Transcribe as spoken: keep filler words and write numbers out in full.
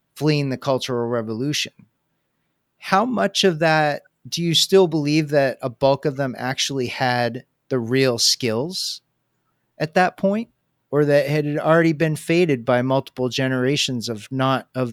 fleeing the Cultural Revolution. How much of that do you still believe that a bulk of them actually had the real skills at that point, or that had already been faded by multiple generations of not of